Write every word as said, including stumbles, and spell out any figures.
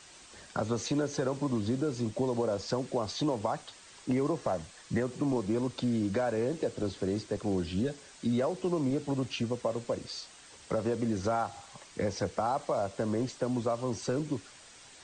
As vacinas serão produzidas em colaboração com a Sinovac e Eurofarm, dentro do modelo que garante a transferência de tecnologia e autonomia produtiva para o país. Para viabilizar essa etapa, também estamos avançando